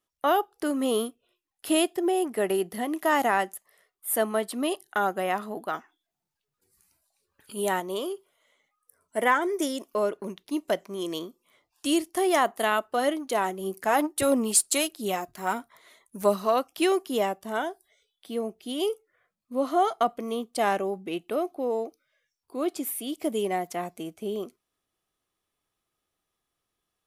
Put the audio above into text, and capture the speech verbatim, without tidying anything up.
अब तुम्हें खेत में गड़े धन का राज समझ में आ गया होगा। यानी रामदीन और उनकी पत्नी ने तीर्थ यात्रा पर जाने का जो निश्चय किया था वह क्यों किया था? क्योंकि वह अपने चारों बेटों को कुछ सीख देना चाहते थे।